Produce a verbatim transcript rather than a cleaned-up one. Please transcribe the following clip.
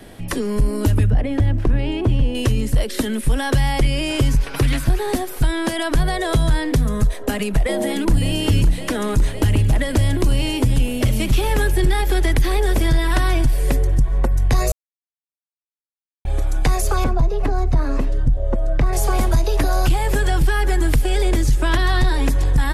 To everybody that breathes, section full of baddies. We just wanna have fun, we don't bother no one, no. Body better than we, no. Body better than we. If you came out tonight for the time of your life, that's, that's why your body go down. That's why your body go. Came for the vibe and the feeling is right.